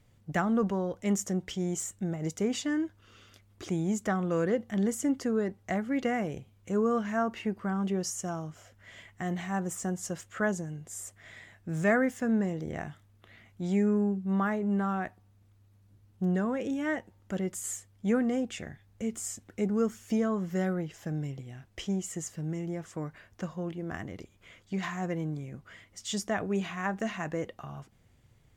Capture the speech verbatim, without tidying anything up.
downloadable instant peace meditation, please download it and listen to it every day. It will help you ground yourself and have a sense of presence. Very familiar. You might not know it yet, but it's your nature. It's it will feel very familiar. Peace is familiar for the whole humanity. You have it in you. It's just that we have the habit of